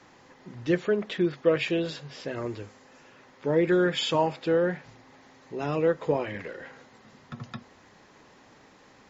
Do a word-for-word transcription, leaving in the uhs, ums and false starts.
Different toothbrushes sound brighter, softer, louder, quieter.